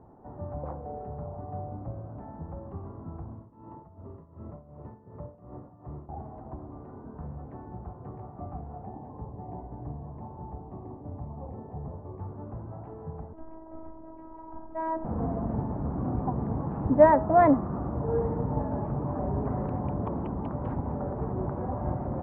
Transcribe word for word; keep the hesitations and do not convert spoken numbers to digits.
Just one.